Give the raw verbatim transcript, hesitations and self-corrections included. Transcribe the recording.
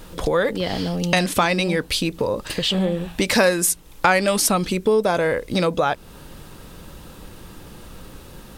support yeah, knowing and finding people. your people. For sure. Mm-hmm. Because I know some people that are, you know, Black